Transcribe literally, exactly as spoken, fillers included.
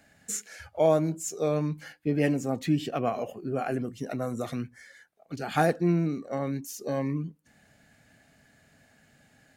Und ähm, wir werden uns natürlich aber auch über alle möglichen anderen Sachen unterhalten und ähm,